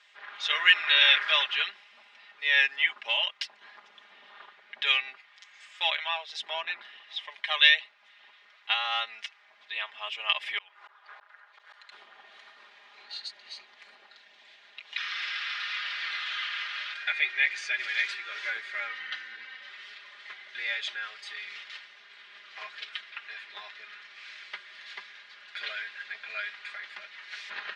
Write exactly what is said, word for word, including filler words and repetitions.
So we're in uh, Belgium, near Newport. We've done forty miles this morning. It's from Calais, and the amp has run out of fuel. I think next, anyway, next we've got to go from Liège now to Aachen, uh, from Aachen, Cologne, and then Cologne, Frankfurt.